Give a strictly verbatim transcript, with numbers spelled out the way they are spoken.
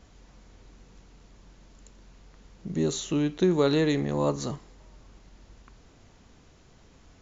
без суеты валерий меладзе